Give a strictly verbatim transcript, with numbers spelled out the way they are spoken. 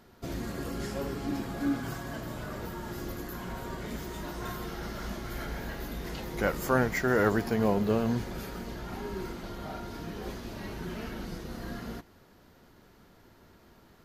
Got furniture, everything all done.